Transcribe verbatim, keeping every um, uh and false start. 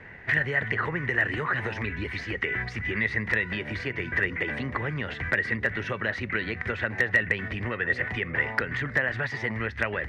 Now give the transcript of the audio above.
Radiarte Joven de La Rioja dos mil diecisiete. Si tienes entre diecisiete y treinta y cinco años, presenta tus obras y proyectos antes del veintinueve de septiembre. Consulta las bases en nuestra web.